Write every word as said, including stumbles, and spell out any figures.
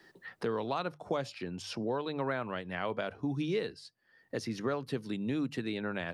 There are a lot of questions swirling around right now about who he is, as he's relatively new to the internet